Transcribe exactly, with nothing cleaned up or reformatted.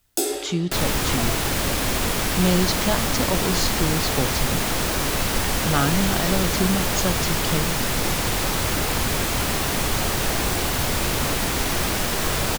tyve treogtyve. Males klar til årets fede sportsevent. Mange har allerede tilmeldt sig til Camp